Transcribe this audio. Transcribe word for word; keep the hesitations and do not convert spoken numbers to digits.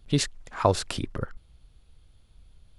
He's housekeeper.